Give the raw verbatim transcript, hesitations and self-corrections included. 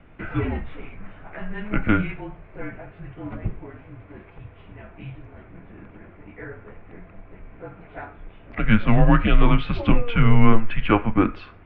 So, and then we'll okay. be able to start actually building courses that teach, you know, Asian languages or the Arabic or something. That's a challenge. Okay, so we're working on another system to um, teach alphabets.